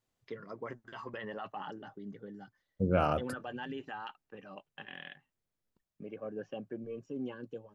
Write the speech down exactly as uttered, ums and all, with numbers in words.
che non ha guardato bene la palla, quindi quella esatto. È una banalità, però eh, mi ricordo sempre il mio insegnante quando